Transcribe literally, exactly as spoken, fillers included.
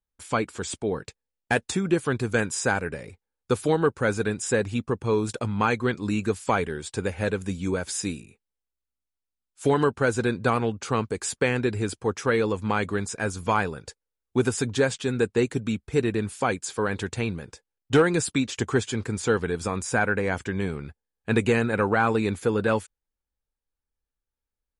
Fight for Sport. At two different events Saturday, the former president said he proposed a migrant league of fighters to the head of the U F C. Former President Donald Trump expanded his portrayal of migrants as violent, with a suggestion that they could be pitted in fights for entertainment. During a speech to Christian conservatives on Saturday afternoon, and again at a rally in Philadelphia,